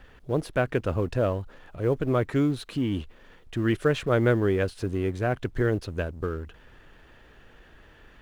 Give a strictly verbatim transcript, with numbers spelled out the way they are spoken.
Once back at the hotel, I opened my Coues key to refresh my memory as to the exact appearance of that bird.